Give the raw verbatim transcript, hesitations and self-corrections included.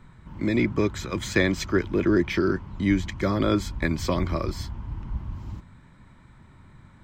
Many books of Sanskrit literature used ganas and sanghas.